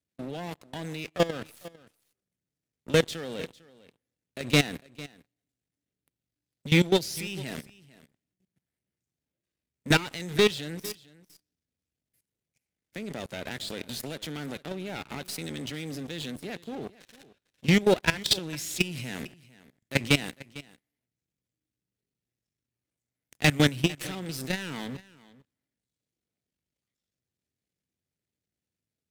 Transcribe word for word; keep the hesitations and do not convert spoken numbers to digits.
walk on the earth. Literally. Again. You will see him. Not in visions. Think about that, actually. Just let your mind like, oh yeah, I've seen him in dreams and visions. Yeah, cool. You will actually see him again. And when he comes down,